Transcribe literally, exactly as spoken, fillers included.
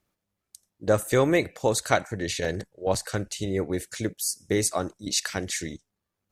The filmic postcard tradition was continued with clips based on each country.